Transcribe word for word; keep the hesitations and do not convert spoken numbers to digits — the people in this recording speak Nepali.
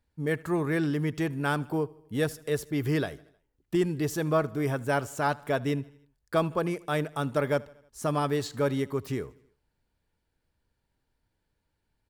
मेट्रोरेल लिमिटेड नामको यस एसपिभीलाई तिन डिसेम्बर दुई हजार सातका दिन कम्पनी ऐनअन्तर्गत समावेश गरिएको थियो।